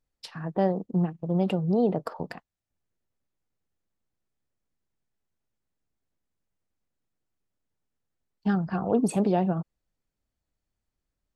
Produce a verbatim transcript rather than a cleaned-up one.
茶的奶的那种腻的口感。想想看，我以前比较喜欢